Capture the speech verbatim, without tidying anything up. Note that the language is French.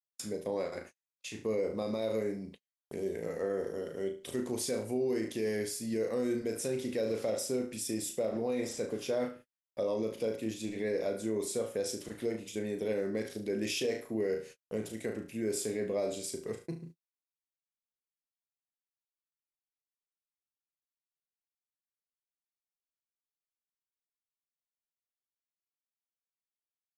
si, mettons, euh, je sais pas, ma mère a une, euh, un, un, un truc au cerveau et que s'il y a un médecin qui est capable de faire ça, puis c'est super loin, ça coûte cher, alors là, peut-être que je dirais adieu au surf et à ces trucs-là, que je deviendrais un maître de l'échec ou euh, un truc un peu plus euh, cérébral, je sais pas.